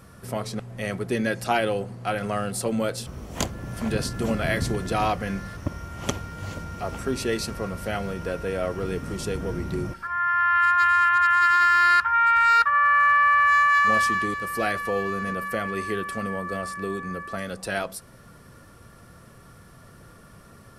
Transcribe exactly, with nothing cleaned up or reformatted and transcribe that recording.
function. And within that title, I didn't learn so much from just doing the actual job, and appreciation from the family that they uh, really appreciate what we do. Once you do the flag fold and then the family hear the twenty-one gun salute and the playing of taps,